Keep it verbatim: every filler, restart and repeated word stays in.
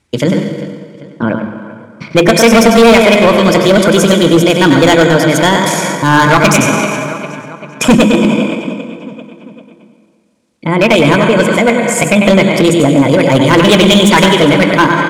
ये फिल्म और देखो सेक्स हो सकती है या फिर एक वो फिल्म हो सकती है। वो छोटी सी फिल्म इसलिए इतना मजेदार रोल था उसमें इसका रॉकेट हाँ लेट आई है हाँ वो भी हो सकता है बट सेकंड फिल्म एक्चुअली इसकी याद नहीं आ रही बट आएगी। हाँ लेकिन ये बिल्डिंग स्टार्टिंग की फिल्म है बट हाँ